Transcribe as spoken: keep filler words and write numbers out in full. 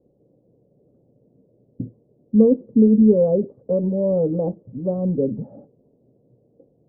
Most meteorites are more or less rounded.